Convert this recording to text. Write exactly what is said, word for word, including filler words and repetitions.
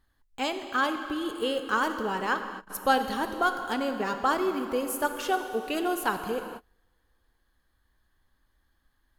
N I P A R દ્વારા સ્પર્ધાત્મક અને વ્યાપારી રીતે સક્ષમ ઉકેલો સાથે